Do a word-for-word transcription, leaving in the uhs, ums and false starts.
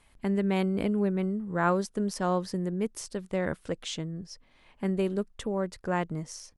And the men and women roused themselves in the midst of their afflictions, and they looked towards gladness.